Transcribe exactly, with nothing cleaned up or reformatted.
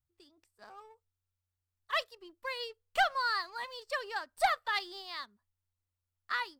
think so. I can be brave. Come on, let me show you how tough I am. I